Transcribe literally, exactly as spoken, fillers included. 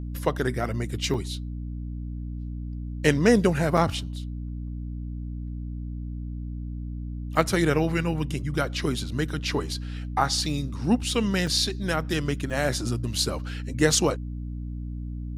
fucker, they got to make a choice. And men don't have options. I tell you that over and over again. You got choices. Make a choice. I seen groups of men sitting out there making asses of themselves. And guess what?